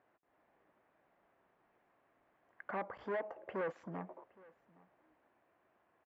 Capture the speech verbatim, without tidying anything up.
Капхед песня